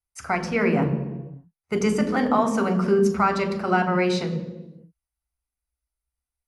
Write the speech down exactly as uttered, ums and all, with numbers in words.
criteria. The discipline also includes project collaboration.